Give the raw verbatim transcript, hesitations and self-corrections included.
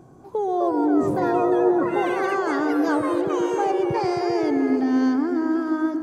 Hồn sâu hoa ngọc